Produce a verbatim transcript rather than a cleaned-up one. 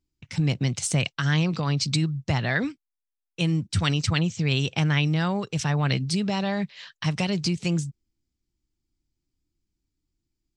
commitment to say, I am going to do better in twenty twenty-three. And I know if I want to do better, I've got to do things